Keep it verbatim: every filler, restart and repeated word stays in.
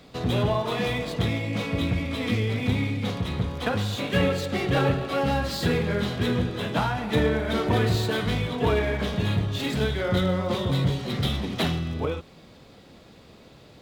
Will always be, 'cause she gets me dark when I see her through, and I hear her voice everywhere. She's the girl.